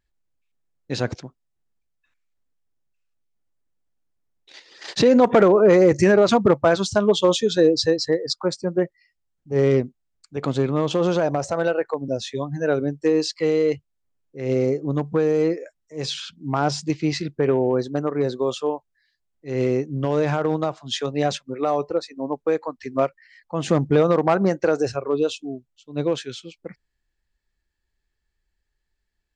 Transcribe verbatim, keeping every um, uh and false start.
Exacto. Sí, no, pero eh, tiene razón, pero para eso están los socios, eh, se- se- es cuestión de, de, de conseguir nuevos socios. Además, también la recomendación generalmente es que eh, uno puede, es más difícil, pero es menos riesgoso eh, no dejar una función y asumir la otra, sino uno puede continuar con su empleo normal mientras desarrolla su, su negocio. Eso es perfecto.